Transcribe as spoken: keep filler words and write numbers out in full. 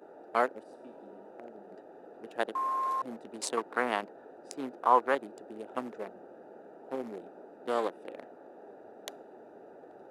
art of speaking in Poland, which had him to be so grand, seemed already to be a humdrum, homely, dull affair.